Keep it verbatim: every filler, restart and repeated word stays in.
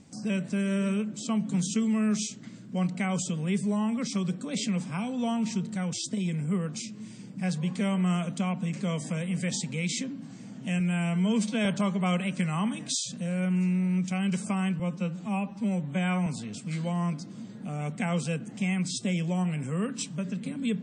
that uh, some consumers want cows to live longer. So the question of how long should cows stay in herds has become uh, a topic of uh, investigation. And uh, mostly I talk about economics, um, trying to find what the optimal balance is. We want uh, cows that can't stay long in herds, but there can be a